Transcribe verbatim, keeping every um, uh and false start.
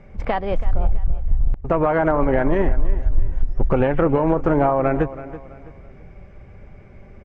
అంతా బాగానే ఉంది కానీ ఒక లీటర్ గోమూత్రం కావాలంటే